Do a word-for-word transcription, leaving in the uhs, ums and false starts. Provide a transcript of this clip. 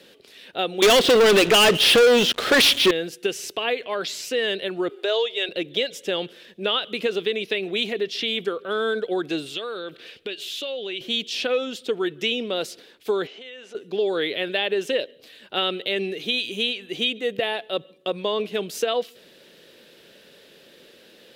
Um, we also learn that God chose Christians despite our sin and rebellion against him, not because of anything we had achieved or earned or deserved, but solely he chose to redeem us for his glory, and that is it. Um, and he, he, he did that uh, among himself.